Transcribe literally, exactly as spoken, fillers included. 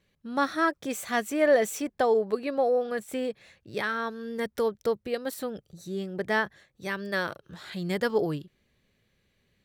ꯃꯍꯥꯛꯀꯤ ꯁꯥꯖꯦꯜ ꯑꯁꯤ ꯇꯧꯕꯒꯤ ꯃꯑꯣꯡ ꯑꯁꯤ ꯌꯥꯝꯅ ꯇꯣꯞ ꯇꯣꯞꯄꯤ ꯑꯃꯁꯨꯡ ꯌꯦꯡꯕꯗ ꯌꯥꯝꯅ ꯍꯩꯅꯗꯕ ꯑꯣꯏ ꯫